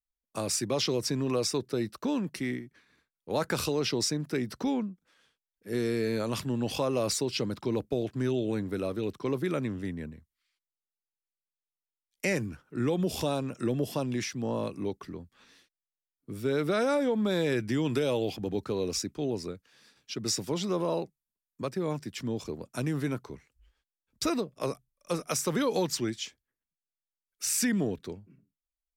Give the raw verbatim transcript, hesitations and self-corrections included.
הסיבה שרצינו לעשות את העדכון, כי רק אחרי שעושים את העדכון, אנחנו נוכל לעשות שם את כל הפורט מירורינג, ולהעביר את כל הווילנים ועניינים. אין, לא מוכן, לא מוכן לשמוע, לא כלום. והיה היום דיון די ארוך בבוקר על הסיפור הזה, שבסופו של דבר, באתי ואמרתי, תשמעו חבר'ה, אני מבין הכל. בסדר, אז, אז, אז תביאו עוד סוויץ', שימו אותו,